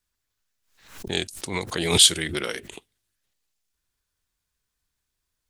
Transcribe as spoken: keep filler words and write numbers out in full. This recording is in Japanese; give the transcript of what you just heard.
えっと、なんかよん種類ぐらい。